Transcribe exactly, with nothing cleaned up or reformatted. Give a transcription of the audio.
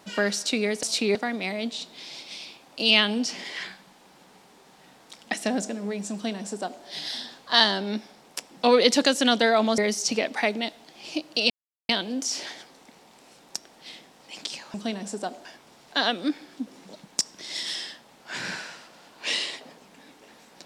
the first two years, two years of our marriage. And I said I was going to bring some Kleenexes up. Um, oh, it took us another almost years to get pregnant. And thank you. Kleenexes up. Um,